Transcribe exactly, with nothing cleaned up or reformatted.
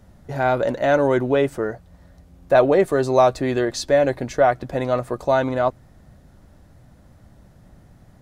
We have an aneroid wafer. That wafer is allowed to either expand or contract depending on if we're climbing out.